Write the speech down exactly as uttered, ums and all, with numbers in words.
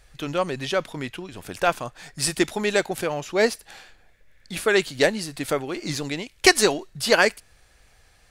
Thunder, mais déjà, premier tour, ils ont fait le taf. Hein. Ils étaient premiers de la conférence Ouest. Il fallait qu'ils gagnent. Ils étaient favoris. Et ils ont gagné quatre zéro direct.